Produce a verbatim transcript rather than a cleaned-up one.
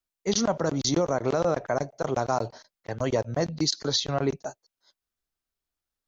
És una previsió reglada de caràcter legal que no hi admet discrecionalitat.